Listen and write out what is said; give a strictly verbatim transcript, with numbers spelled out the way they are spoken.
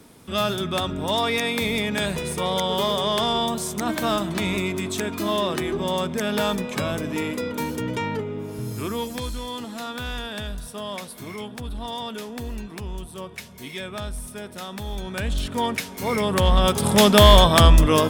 قلبم پای این احساس، نفهمیدی چه کاری با دلم کردی. دروغ بود اون همه احساس، دروغ بود حال اون روزا، دیگه بسته تمومش کن، برو راحت خدا همراه.